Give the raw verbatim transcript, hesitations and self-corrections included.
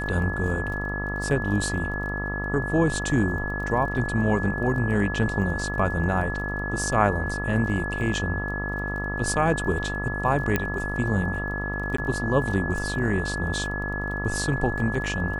done good," said Lucy. Her voice, too, dropped into more than ordinary gentleness by the night, the silence, and the occasion. Besides which, it vibrated with feeling. It was lovely with seriousness, with simple conviction.